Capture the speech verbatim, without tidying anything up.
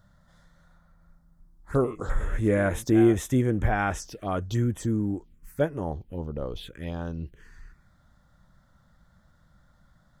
Her, Steve, yeah, Steve, passed. Steven passed uh, due to fentanyl overdose, and